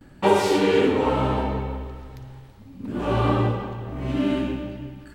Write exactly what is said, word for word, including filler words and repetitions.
希望